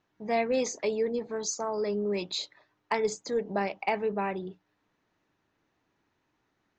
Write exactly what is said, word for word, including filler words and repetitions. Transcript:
There is a universal language understood by everybody.